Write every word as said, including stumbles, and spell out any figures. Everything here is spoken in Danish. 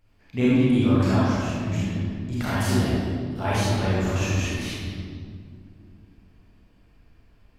Nemlig Egon Clausens Lysene i Grænselandet. Rejsebreve fra Sydslesvig.